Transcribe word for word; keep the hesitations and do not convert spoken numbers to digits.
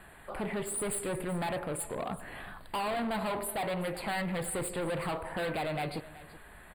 put her sister through medical school, all in the hopes that in return her sister would help her get an education.